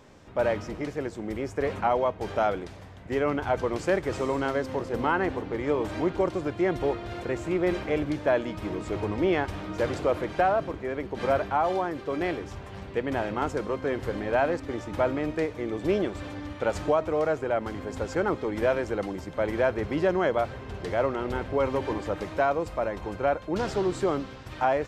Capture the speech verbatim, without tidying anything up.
para exigir se les suministre agua potable. Dieron a conocer que solo una vez por semana y por periodos muy cortos de tiempo reciben el vital líquido. Su economía se ha visto afectada porque deben comprar agua en toneles. Temen además el brote de enfermedades, principalmente en los niños. Tras cuatro horas de la manifestación, autoridades de la municipalidad de Villanueva llegaron a un acuerdo con los afectados para encontrar una solución a este